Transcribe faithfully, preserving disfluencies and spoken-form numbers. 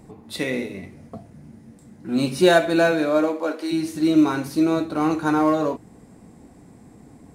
છે। નીચે આપેલા વ્યવહારો પરથી શ્રી માનસીનો ત્રણ ખાનાવાળો